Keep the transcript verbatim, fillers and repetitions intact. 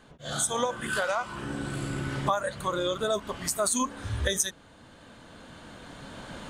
Solo aplicará para el corredor de la autopista sur en